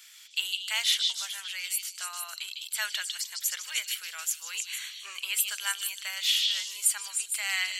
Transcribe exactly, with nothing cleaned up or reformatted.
I też uważam, że jest to, i, i cały czas właśnie obserwuję Twój rozwój, jest to dla mnie też niesamowite